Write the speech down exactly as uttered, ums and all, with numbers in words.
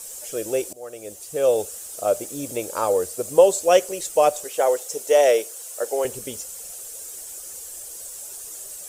actually late morning until uh, the evening hours. The most likely spots for showers today are going to be